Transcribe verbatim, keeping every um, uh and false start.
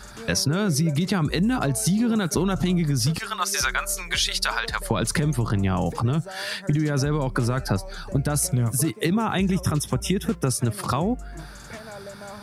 Es, ne? Sie geht ja am Ende als Siegerin, als unabhängige Siegerin aus dieser ganzen Geschichte halt hervor, als Kämpferin ja auch, ne? Wie du ja selber auch gesagt hast. Und dass ja. sie immer eigentlich transportiert wird, dass eine Frau